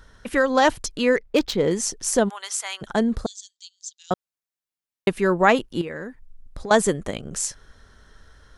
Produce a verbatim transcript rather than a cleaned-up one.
If your left ear itches, someone is saying unpleasant things about you. If your right ear, pleasant things.